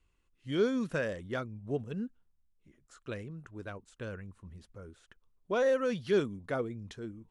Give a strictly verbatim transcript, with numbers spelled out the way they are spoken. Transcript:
"You there, young woman!" he exclaimed, without stirring from his post. "Where are you going to?"